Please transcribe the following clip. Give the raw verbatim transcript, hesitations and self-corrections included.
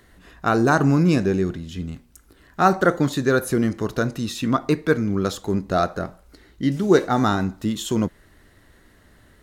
all'armonia delle origini. Altra considerazione importantissima e per nulla scontata. I due amanti sono